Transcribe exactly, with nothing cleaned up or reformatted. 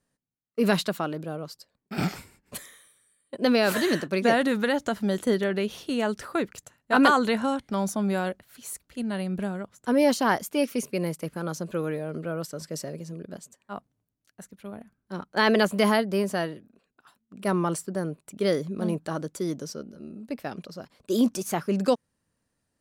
I värsta fall i brödrost. Nej, men jag överdriver inte på riktigt. Det här du berättat för mig tidigare och det är helt sjukt. Jag har ja, men... aldrig hört någon som gör fiskpinnar i en brödrost. Ja, men gör så här. Stek fiskpinnar i stekpannan, sen provar du att göra en brödrost. Sen ska jag säga vilken som blir bäst. Ja, jag ska prova det. Ja. Nej, men alltså det här, det är en så här gammal studentgrej. Man mm. inte hade tid och så bekvämt och så. Det är inte särskilt gott.